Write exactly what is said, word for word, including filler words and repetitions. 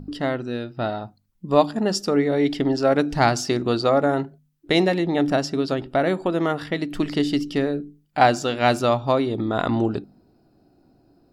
کرده و واقعا استوریایی که میذاره تاثیرگذارن. به این دلیل میگم تاثیرگذارن که برای خود من خیلی طول کشید که از غذاهای معمول